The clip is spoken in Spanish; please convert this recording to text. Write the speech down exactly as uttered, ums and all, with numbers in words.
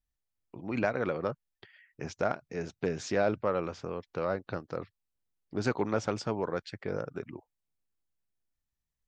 Pues muy larga, la verdad. Está especial para el asador, te va a encantar. Ese con una salsa borracha queda de lujo.